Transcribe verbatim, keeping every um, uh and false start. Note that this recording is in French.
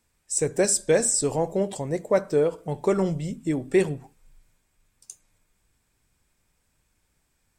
Cette espèce se rencontre en Équateur, en Colombie et au Pérou.